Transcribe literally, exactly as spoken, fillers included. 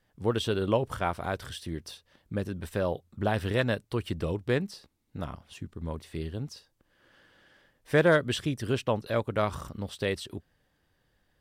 worden ze de loopgraaf uitgestuurd met het bevel blijf rennen tot je dood bent. Nou, super motiverend. Verder beschiet Rusland elke dag nog steeds